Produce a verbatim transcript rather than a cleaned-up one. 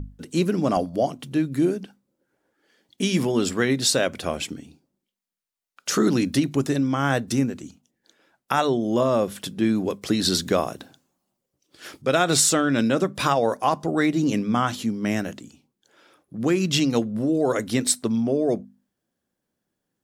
But even when I want to do good, evil is ready to sabotage me. Truly, deep within my identity, I love to do what pleases God. But I discern another power operating in my humanity, waging a war against the moral